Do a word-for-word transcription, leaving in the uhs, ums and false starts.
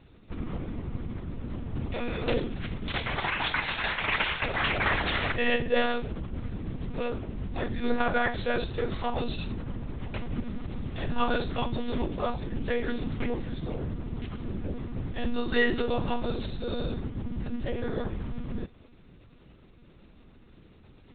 And, uh, but I do have access to Hollis, and Hollis comes in little plastic containers in the grocery store. And the lid of a Hollis uh, container